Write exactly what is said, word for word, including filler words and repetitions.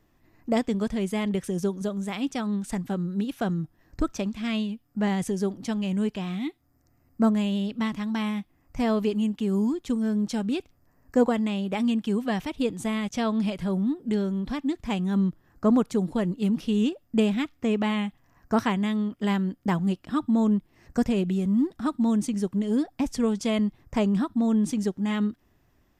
Đã từng có thời gian được sử dụng rộng rãi trong sản phẩm mỹ phẩm, thuốc tránh thai và sử dụng cho nghề nuôi cá. Vào ngày ba tháng ba, theo Viện Nghiên cứu Trung ương cho biết, cơ quan này đã nghiên cứu và phát hiện ra trong hệ thống đường thoát nước thải ngầm có một chủng khuẩn yếm khí D H T ba có khả năng làm đảo nghịch hormone, có thể biến hormone sinh dục nữ estrogen thành hormone sinh dục nam.